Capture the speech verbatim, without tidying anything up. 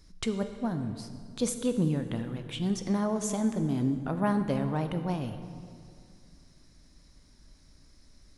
Two at once. Just give me your directions and I will send them in around there right away.